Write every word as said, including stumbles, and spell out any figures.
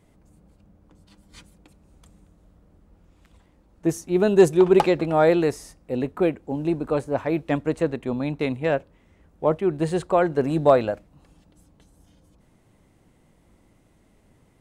This even this lubricating oil is a liquid only because of the high temperature that you maintain here. What you this is called the reboiler.